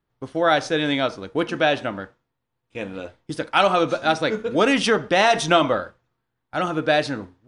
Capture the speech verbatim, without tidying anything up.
before I said anything else, I was like, what's your badge number? Canada. He's like, I don't have a badge. I was like, what is your badge number? I don't have a badge number.